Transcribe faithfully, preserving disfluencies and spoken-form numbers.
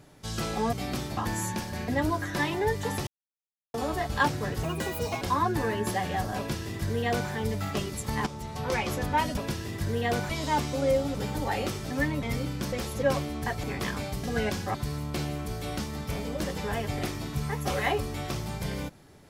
on cross. And then we'll kind of just a little bit upwards. And as you can see, it ombraces that yellow, and the yellow kind of fades out. Alright, so if I had and the yellow cleaned up blue with the white, and we're going to fix it up here now, the way across. A little bit dry up there. That's alright.